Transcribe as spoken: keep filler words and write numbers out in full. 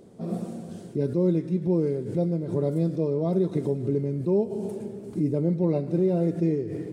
y a todo el equipo del plan de mejoramiento de barrios que complementó y también por la entrega de este